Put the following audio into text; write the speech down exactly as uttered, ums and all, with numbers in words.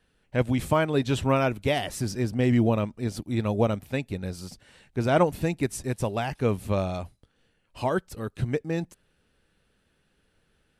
Have we finally just run out of gas? Is is maybe what I'm is you know what I'm thinking is because I don't think it's it's a lack of uh, heart or commitment.